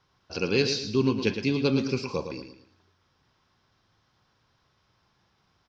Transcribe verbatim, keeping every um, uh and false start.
a través d'un objectiu de microscopi.